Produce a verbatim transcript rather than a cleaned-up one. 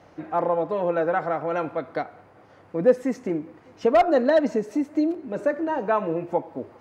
الربطوه ولا ترخرخ ولا مفكة. وده السيستم. شبابنا اللابس السيستم مسكنا قاموا هم فكوا